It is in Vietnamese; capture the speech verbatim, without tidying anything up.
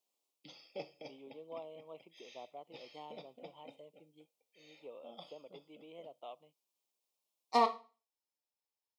Ví dụ như ngoài ngoài phim chiếu rạp ra thì ở nhà thì bạn thường hay xem phim gì? Như kiểu xem ở trên ti vi hay laptop này?